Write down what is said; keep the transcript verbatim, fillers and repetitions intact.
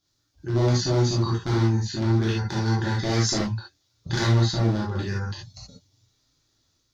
Luego solo se incorpora en su nombre la palabra "Riesling", otra rosa de la variedad.